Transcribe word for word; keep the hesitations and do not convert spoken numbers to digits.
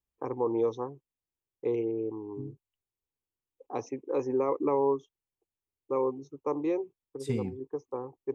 armoniosa. em, así, así la, la voz, la voz no está tan bien, pero si la Sí, música está,